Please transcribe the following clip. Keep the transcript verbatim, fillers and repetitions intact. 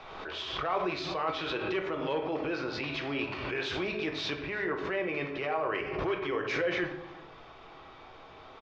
Proudly sponsors a different local business each week. This week, it's Superior Framing and Gallery. Put your treasured